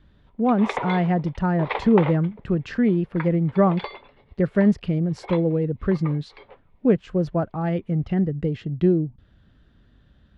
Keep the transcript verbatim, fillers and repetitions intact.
Once I had to tie up two of them to a tree for getting drunk. Their friends came and stole away the prisoners, which was what I intended they should do.